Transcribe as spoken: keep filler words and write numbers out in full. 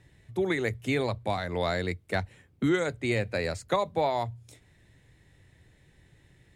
tulille kilpailua, eli Yötietä ja Skapaa.